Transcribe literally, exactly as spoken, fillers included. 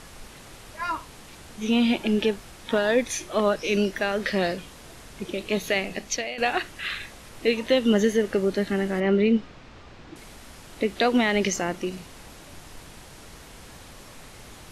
ये है इनके बर्ड्स और इनका घर। देखिए कैसा है, अच्छा है ना। कितने मज़े से कबूतर खाना खा रहे हैं। अमरीन टिकटॉक में आने के साथ ही